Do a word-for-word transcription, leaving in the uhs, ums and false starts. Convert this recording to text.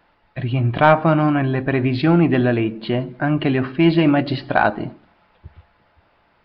Rientravano nelle previsioni della legge anche le offese ai magistrati.